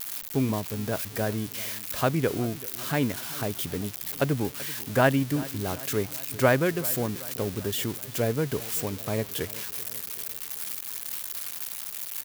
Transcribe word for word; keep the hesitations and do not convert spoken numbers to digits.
ꯄꯨꯡ ꯃꯥꯄꯟꯗ ꯒꯥꯔꯤ ꯊꯥꯕꯤꯔꯛꯎ ꯍꯥꯏꯅ ꯍꯥꯏꯈꯤꯕꯅꯤ ꯑꯗꯨꯕꯨ ꯒꯥꯔꯤꯗꯨ ꯂꯥꯛꯇ꯭ꯔꯦ ꯗ꯭ꯔꯥꯏꯚꯔꯗ ꯐꯣꯟ ꯇꯧꯕꯗꯁꯨ ꯗ꯭ꯔꯥꯏꯚꯔꯗꯣ ꯐꯣꯟ ꯄꯥꯏꯔꯛꯇ꯭ꯔꯦ꯫